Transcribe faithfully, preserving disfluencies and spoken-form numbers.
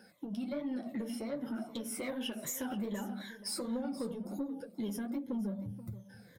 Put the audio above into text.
Guylaine Lefebvre et Serge Sardella sont membres du groupe Les Indépendants.